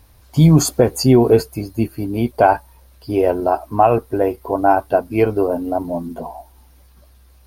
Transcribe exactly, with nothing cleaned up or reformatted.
Tiu specio estis difinita kiel la malplej konata birdo en la mondo.